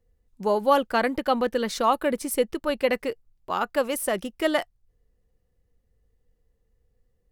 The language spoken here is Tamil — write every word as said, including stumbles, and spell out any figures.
வௌவால் கரண்ட் கம்பத்துல ஷாக் அடிச்சு செத்துப் போய் கிடக்கு, பாக்கவே சகிக்கல.